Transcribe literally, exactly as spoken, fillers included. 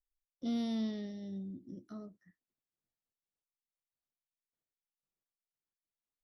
Ừm, ừm, ô